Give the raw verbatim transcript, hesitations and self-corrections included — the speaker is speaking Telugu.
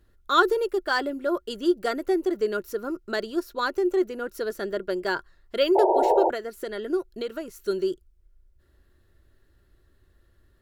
ఆధునిక కాలంలో ఇది గణతంత్ర దినోత్సవం మరియు స్వాతంత్య్ర దినోత్సవ సందర్భంగా రెండు పుష్ప ప్రదర్శనలను నిర్వహిస్తుంది.